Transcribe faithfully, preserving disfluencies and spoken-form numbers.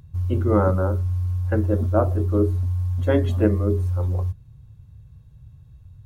"Iguana" and the platypus change their mood somewhat.